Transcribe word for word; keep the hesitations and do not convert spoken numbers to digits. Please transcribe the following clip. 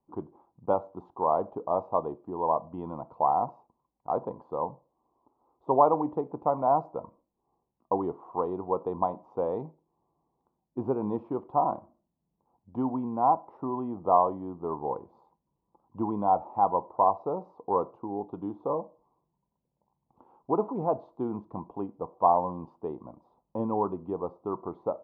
could best describe to us how they feel about being in a class? I think so. So why don't we take the time to ask them? Are we afraid of what they might say? Is it an issue of time? Do we not truly value their voice? Do we not have a process or a tool to do so? What if we had students complete the following statements in order to give us their percep-